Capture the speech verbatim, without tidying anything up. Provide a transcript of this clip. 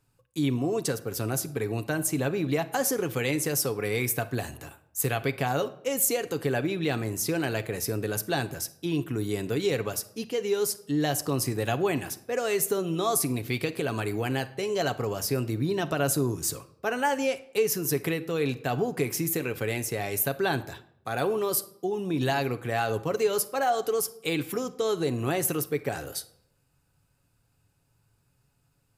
Y muchas personas se preguntan si la Biblia hace referencia sobre esta planta. ¿Será pecado? Es cierto que la Biblia menciona la creación de las plantas, incluyendo hierbas, y que Dios las considera buenas, pero esto no significa que la marihuana tenga la aprobación divina para su uso. Para nadie es un secreto el tabú que existe en referencia a esta planta. Para unos, un milagro creado por Dios, para otros, el fruto de nuestros pecados.